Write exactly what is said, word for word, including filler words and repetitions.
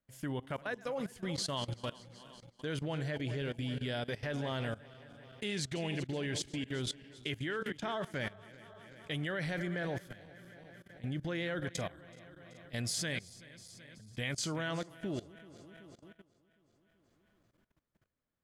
through a couple. Only three songs, but there's one heavy hitter. The uh, the headliner is going to blow your speakers. If you're a guitar fan and you're a heavy metal fan and you play air guitar and sing, and dance around like a fool,